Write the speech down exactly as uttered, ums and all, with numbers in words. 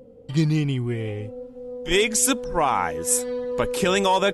Anyway. Big surprise. But killing all the